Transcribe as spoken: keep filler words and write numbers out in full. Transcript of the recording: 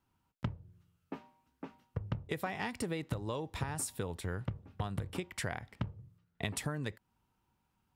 If I activate the low pass filter on the kick track and turn the